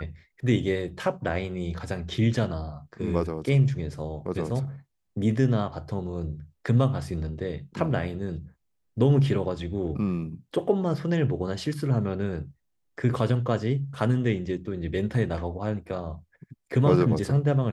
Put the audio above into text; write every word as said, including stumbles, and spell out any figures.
근데 이게 탑 라인이 가장 길잖아. 음, 그 맞아, 맞아. 게임 중에서. 맞아, 그래서 맞아. 미드나 바텀은 금방 갈 수 있는데 탑 음, 라인은 너무 길어가지고 음, 조금만 손해를 보거나 실수를 하면은 그 과정까지 가는데 이제 또 이제 멘탈이 나가고 하니까 맞아, 그만큼 이제 맞아. 상대방을